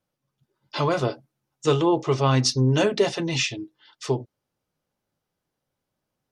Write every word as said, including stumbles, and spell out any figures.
However, the law provides no definition for